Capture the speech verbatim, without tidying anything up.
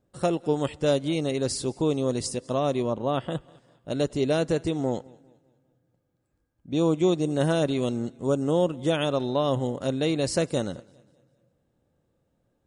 خلق محتاجين إلى السكون والاستقرار والراحة التي لا تتم بوجود النهار والنور، جعل الله الليل سكنا